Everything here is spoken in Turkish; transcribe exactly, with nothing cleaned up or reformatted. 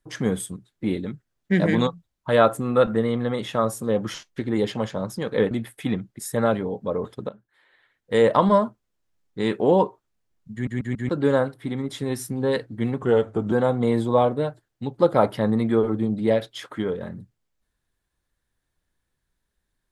uçmuyorsun diyelim. Hı Ya hı. bunu hayatında deneyimleme şansın veya bu şekilde yaşama şansın yok. Evet, bir film, bir senaryo var ortada. Ee, ama e, o gün, gün, gün- günde dönen filmin içerisinde günlük olarak da dönen mevzularda mutlaka kendini gördüğün bir yer çıkıyor yani.